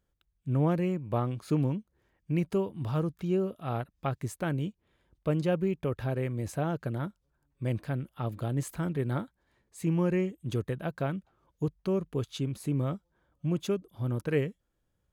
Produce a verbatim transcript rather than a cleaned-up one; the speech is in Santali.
ᱱᱚᱣᱟᱨᱮ ᱵᱟᱝ ᱥᱩᱢᱩᱝ ᱱᱤᱛᱚᱜ ᱵᱷᱟᱨᱚᱛᱤᱭᱟᱹ ᱟᱨ ᱯᱟᱠᱤᱥᱛᱟᱱᱤ ᱯᱟᱧᱡᱟᱵᱤ ᱴᱚᱴᱷᱟᱨᱮ ᱢᱮᱥᱟ ᱟᱠᱟᱱᱟ, ᱢᱮᱱᱠᱷᱟᱱ ᱟᱯᱷᱜᱟᱱᱤᱥᱛᱷᱟᱱ ᱨᱮᱱᱟᱜ ᱥᱤᱢᱟᱹᱨᱮ ᱡᱚᱴᱮᱫ ᱟᱠᱟᱱ ᱩᱛᱛᱚᱨᱼᱯᱚᱥᱪᱷᱤᱢ ᱥᱤᱢᱟᱹ ᱢᱩᱪᱟᱹᱫ ᱦᱚᱱᱚᱛ ᱨᱮ